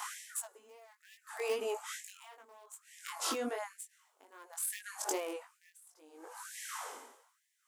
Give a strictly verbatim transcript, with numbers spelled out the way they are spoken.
of the year, creating the animals and humans, and on the seventh day, resting.